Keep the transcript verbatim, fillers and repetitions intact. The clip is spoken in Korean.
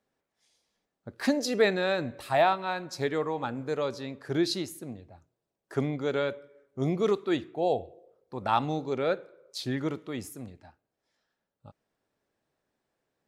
큰 집에는 다양한 재료로 만들어진 그릇이 있습니다. 금그릇, 은그릇도 있고 또 나무그릇, 질그릇도 있습니다.